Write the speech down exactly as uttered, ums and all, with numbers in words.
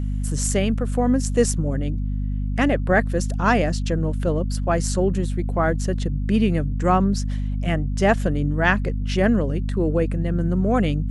It's the same performance this morning. And at breakfast, I asked General Phillips why soldiers required such a beating of drums and deafening racket generally to awaken them in the morning.